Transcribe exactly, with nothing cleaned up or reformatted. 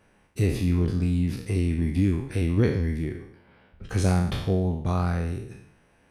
if you would leave a review, a written review, because I'm told by